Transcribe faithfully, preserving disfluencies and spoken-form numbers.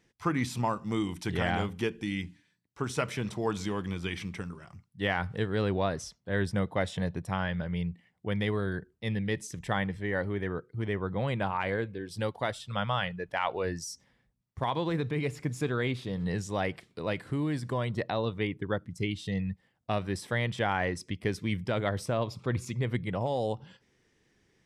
pretty smart move to yeah. kind of get the perception towards the organization turned around. Yeah, it really was. There was no question at the time. I mean, when they were in the midst of trying to figure out who they were who they were going to hire, there's no question in my mind that that was probably the biggest consideration, is like like who is going to elevate the reputation of this franchise, because we've dug ourselves a pretty significant hole